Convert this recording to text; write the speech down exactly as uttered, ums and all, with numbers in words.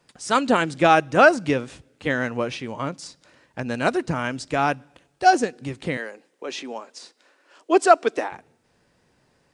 sometimes God does give Karen what she wants, and then other times God doesn't give Karen what she wants. What's up with that?